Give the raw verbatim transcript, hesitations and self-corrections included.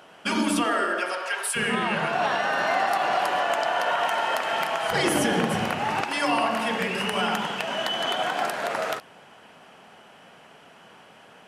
Loser de votre culture. Face it, New York québécois.